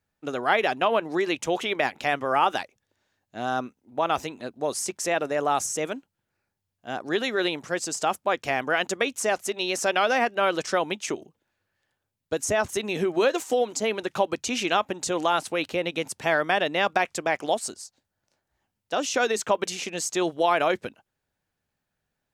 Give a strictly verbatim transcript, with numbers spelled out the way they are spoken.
under the radar. No one really talking about Canberra, are they? Um, one, I think it was six out of their last seven. Uh, really, really impressive stuff by Canberra. And to beat South Sydney, yes, I know they had no Latrell Mitchell. But South Sydney, who were the form team of the competition up until last weekend against Parramatta, now back-to-back losses. Does show this competition is still wide open.